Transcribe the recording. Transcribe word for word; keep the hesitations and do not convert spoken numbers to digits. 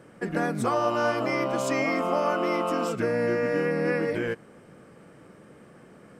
That's all I need to see for me to stay.